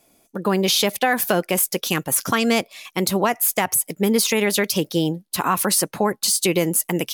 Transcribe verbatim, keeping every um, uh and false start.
We're going to shift our focus to campus climate and to what steps administrators are taking to offer support to students and the